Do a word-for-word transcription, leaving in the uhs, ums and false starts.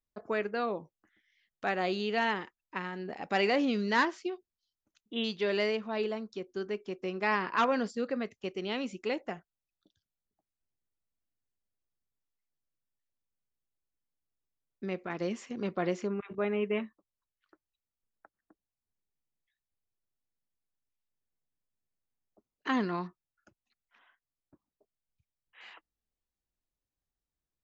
de acuerdo para ir a, a and- para ir al gimnasio y yo le dejo ahí la inquietud de que tenga, ah, bueno, sí, que, me- que tenía bicicleta. Me parece, me parece muy buena idea. Ah, no.